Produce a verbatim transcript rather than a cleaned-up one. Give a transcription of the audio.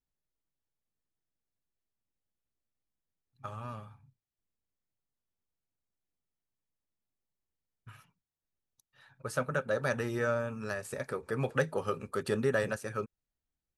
Ờ. Ủa xong cái đợt đấy bà đi ờ, là sẽ kiểu cái mục đích của hưởng của chuyến đi đấy nó sẽ hướng